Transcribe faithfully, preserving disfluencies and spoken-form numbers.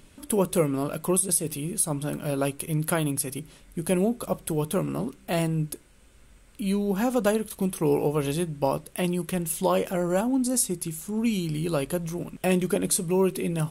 to a terminal across the city, something uh, like in Kaining City. You can walk up to a terminal and you have a direct control over the jetbot, and you can fly around the city freely like a drone, and you can explore it in a